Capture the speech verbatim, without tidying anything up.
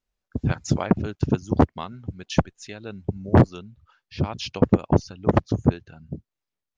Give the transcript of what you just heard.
Verzweifelt versucht man, mit speziellen Moosen Schadstoffe aus der Luft zu filtern.